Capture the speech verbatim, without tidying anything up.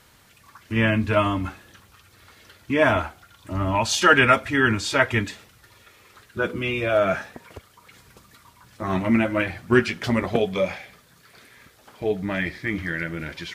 And um, yeah, uh, I'll start it up here in a second. Let me, uh, um, I'm going to have my Bridget coming to hold the, hold my thing here, and I'm going to just